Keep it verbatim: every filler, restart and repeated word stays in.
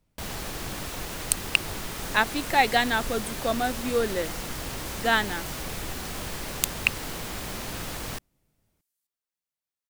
Afi kae Ghana ƒe dukɔmeviwo le? Ghana.